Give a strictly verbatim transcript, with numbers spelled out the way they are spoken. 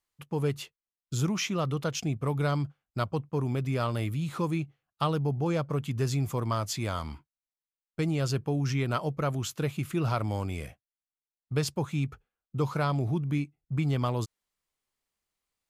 odpoveď zrušila dotačný program na podporu mediálnej výchovy alebo boja proti dezinformáciám. Peniaze použije na opravu strechy filharmónie. Bez pochýb do chrámu hudby by nemalo